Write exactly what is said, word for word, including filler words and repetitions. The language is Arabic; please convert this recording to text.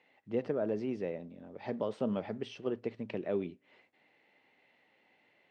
دي هتبقى لذيذة يعني. انا بحب اصلا، ما بحب الشغل التكنيكال قوي.